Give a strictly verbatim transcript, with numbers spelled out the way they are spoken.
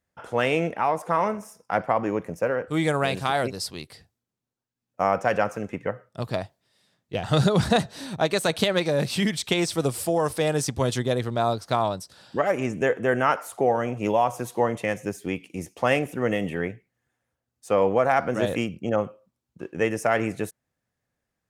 playing Alex Collins, I probably would consider it. Who are you going to rank higher this week? Uh, Ty Johnson in P P R. Okay. Yeah. I guess I can't make a huge case for the four fantasy points you're getting from Alex Collins. Right. He's they're, they're not scoring. He lost his scoring chance this week. He's playing through an injury. So what happens right. if he, you know, th- they decide he's just